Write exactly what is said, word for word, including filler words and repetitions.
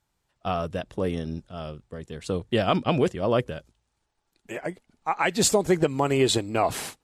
uh, that play in uh, right there. So, yeah, I'm I'm with you. I like that. Yeah, I, I just don't think the money is enough